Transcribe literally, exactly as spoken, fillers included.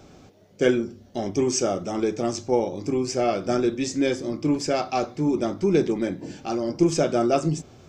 tel on trouve ça dans les transports, on trouve ça dans le business, on trouve ça à tout, dans tous les domaines. Alors on trouve ça dans l'administration.